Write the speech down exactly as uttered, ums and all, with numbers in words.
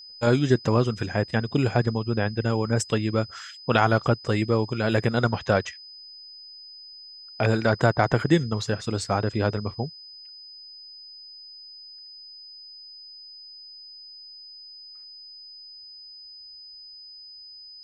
يوجد توازن في الحياة، يعني كل حاجة موجودة عندنا وناس طيبة والعلاقات طيبة وكلها، لكن أنا محتاج. هل تعتقدين أنه سيحصل السعادة في هذا المفهوم؟